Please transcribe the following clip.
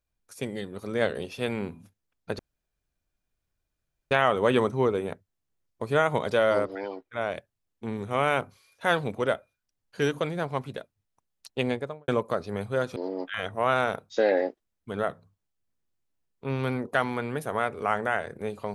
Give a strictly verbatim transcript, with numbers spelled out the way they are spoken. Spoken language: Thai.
สิ่งอื่นเป็นคนเลือกอย่างเช่นพระเจ้าหรือว่ายมทูตอะไรเงี้ยผมคิดว่าผมอาจจะอ๋อได้อืมเพราะว่าถ้าเป็นผมพุทธอ่ะคือคนที่ทำความผิดอ่ะยังไงก็ต้องไปนรกก่อนใช่ไหมเพื่อชดอ๋อใช้เพราะว่าใช่เหมือนแบบอืมมันกรรมมันไม่สามารถล้างได้ในของ